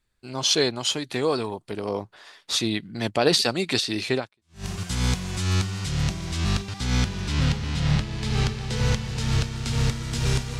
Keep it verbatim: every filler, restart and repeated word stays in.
No sé, no soy teólogo, pero si me parece a mí que si dijeras que